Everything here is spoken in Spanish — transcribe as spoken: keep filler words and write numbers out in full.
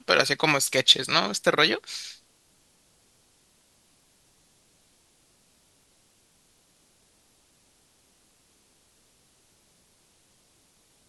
pero hacía como sketches, ¿no? Este rollo.